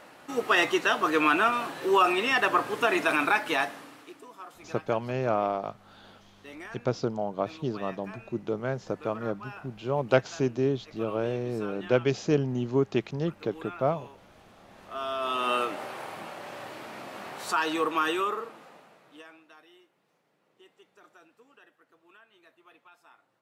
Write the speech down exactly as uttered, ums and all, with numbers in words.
Ça permet à, et pas seulement en graphisme, hein, dans beaucoup de domaines, ça permet à beaucoup de gens d'accéder, je dirais, euh, d'abaisser le niveau technique quelque part.